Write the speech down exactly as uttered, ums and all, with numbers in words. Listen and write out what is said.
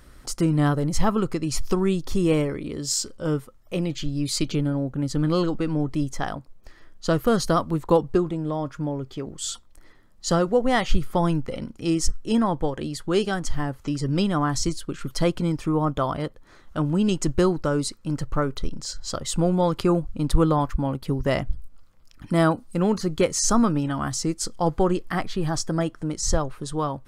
to do now then is have a look at these three key areas of energy usage in an organism in a little bit more detail. So first up, we've got building large molecules. So what we actually find then is in our bodies we're going to have these amino acids which we've taken in through our diet, and we need to build those into proteins. So small molecule into a large molecule there. Now in order to get some amino acids, our body actually has to make them itself as well.